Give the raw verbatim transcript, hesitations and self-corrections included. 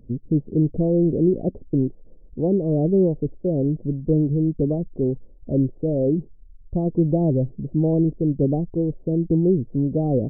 If incurring any expense, one or other of his friends would bring him tobacco and say, "Thakur Dada, this morning some tobacco was sent to me from Gaya."